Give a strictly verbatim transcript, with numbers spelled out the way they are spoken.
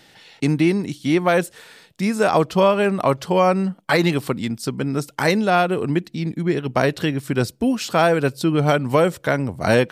in denen ich jeweils diese Autorinnen, Autoren, einige von ihnen zumindest, einlade und mit ihnen über ihre Beiträge für das Buch schreibe. Dazu gehören Wolfgang Walk,